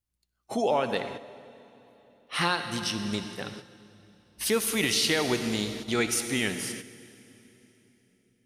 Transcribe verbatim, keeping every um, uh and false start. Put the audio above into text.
Who are they? How did you meet them? Feel free to share with me your experience.